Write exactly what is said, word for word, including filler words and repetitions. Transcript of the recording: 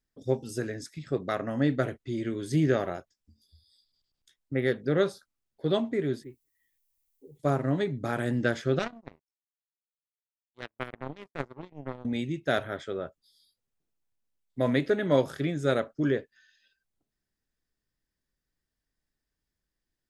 خب زلنسکی خب برنامه برای پیروزی دارد. میگه درست کدام پیروزی؟ برنامه برنده شدن یا برنامه از روی ناامیدی طرح شده. ما میتونیم آخرین ذره پول